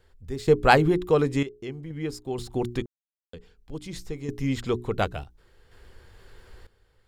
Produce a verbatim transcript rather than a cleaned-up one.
দেশে প্রাইভেট কলেজে MBBS course করতে পঁচিশ থেকে তিরিশ লক্ষ টাকা